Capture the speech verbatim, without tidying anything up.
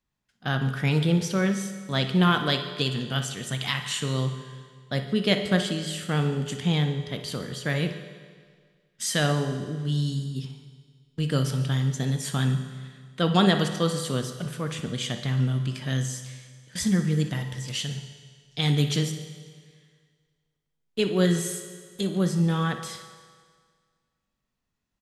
um, Crane Game stores, like not like Dave and Buster's, like actual, like we get plushies from Japan type stores, right? So we we go sometimes, and it's fun. The one that was closest to us unfortunately shut down though because it was in a really bad position, and they just it was it was not